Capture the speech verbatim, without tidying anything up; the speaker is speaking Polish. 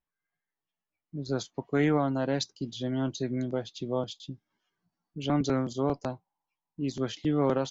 "Zaspokoiła ona resztki drzemiącej w nim właściwości, żądzę złota i złośliwą oraz